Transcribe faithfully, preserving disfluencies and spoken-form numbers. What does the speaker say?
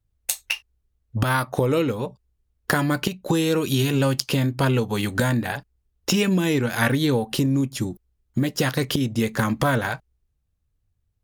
Bar Kololo, kama kikwero iye loc ken pa lobo Uganda, tye mairo aryo ki nucu me cake ki idye Kampala,